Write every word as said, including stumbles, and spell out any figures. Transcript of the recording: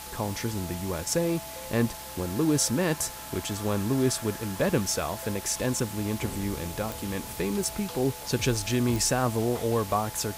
cultures in the U S A, and When Lewis Met, which is when Lewis would embed himself and extensively interview and document famous people such as Jimmy Savile or boxer